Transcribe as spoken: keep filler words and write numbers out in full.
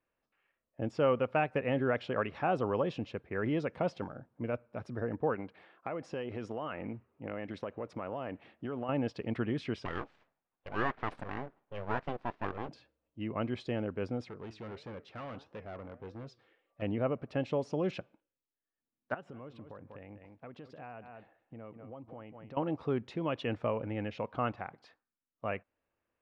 And so the fact that Andrew actually already has a relationship here, he is a customer. I mean, that, that's very important. I would say his line, you know, Andrew's like, what's my line? Your line is to introduce yourself. You're a customer, you're working for Fluent, you understand their business, or at least you understand the challenge that they have in their business, and you have a potential solution. That's the most important thing. I would just add, you know, one point, don't include too much info in the initial contact. Like,